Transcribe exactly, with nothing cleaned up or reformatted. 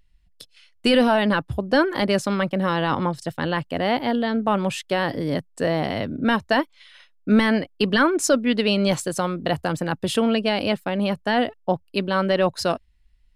Det du hör i den här podden är det som man kan höra om man får träffa en läkare eller en barnmorska i ett eh, möte. Men ibland så bjuder vi in gäster som berättar om sina personliga erfarenheter och ibland är det också